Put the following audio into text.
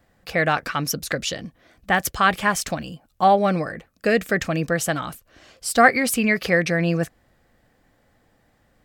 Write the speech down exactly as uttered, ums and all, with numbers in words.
care dot com subscription. That's podcast twenty, all one word, good for twenty percent off. Start your senior care journey with